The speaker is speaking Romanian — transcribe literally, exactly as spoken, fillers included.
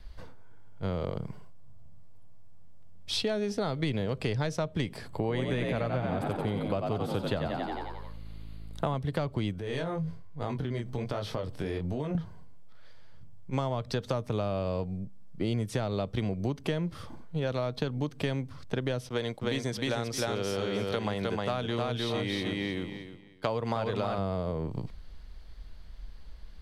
Uh, și a zis, na, bine, ok, hai să aplic cu o idee care aveam asta prin incubatorul social. Am aplicat cu ideea, am primit punctaj foarte bun, m-am acceptat la inițial la primul bootcamp, iar la acel bootcamp trebuia să venim cu business plan, business plan să, să intrăm mai în detaliu, detaliu și, și ca urmare, ca urmare la